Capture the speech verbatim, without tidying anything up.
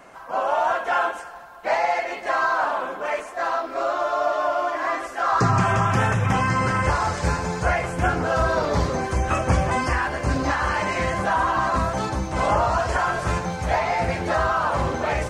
Oh, don't, baby, don't waste the moon and stars. Don't waste the moon, now that the night is on. Oh, don't, baby, don't waste